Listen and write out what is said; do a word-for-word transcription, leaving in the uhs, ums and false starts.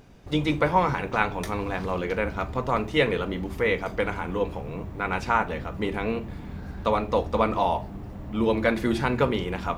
จริงๆไปห้องอาหารกลางของทางโรงแรมเราเลยก็ได้นะครับเพราะตอนเที่ยงเนี่ยเรามีบุฟเฟ่ครับเป็นอาหารรวมของนานาชาติเลยครับมีทั้งตะวันตกตะวันออกรวมกันฟิวชั่นก็มีนะครับ